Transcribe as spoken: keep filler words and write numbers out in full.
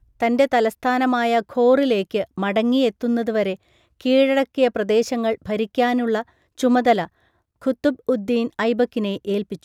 തന്റെ തലസ്ഥാനമായ ഘോറിലേക്ക് മടങ്ങിയെത്തുന്നതുവരെ കീഴടക്കിയ പ്രദേശങ്ങൾ ഭരിക്കാനുള്ള ചുമതല ഖുത്ബ് ഉദ് ദീൻ ഐബക്കിനെ ഏൽപ്പിച്ചു.